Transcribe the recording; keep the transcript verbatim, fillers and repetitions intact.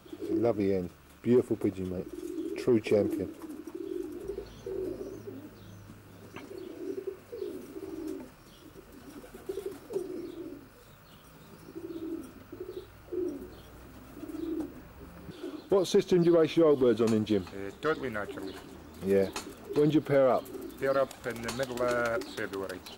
Lovely end. Beautiful pigeon, mate. True champion. What system do you race your old birds on in, Jim? Uh, totally naturally. Yeah. When do you pair up? Pair up in the middle of February.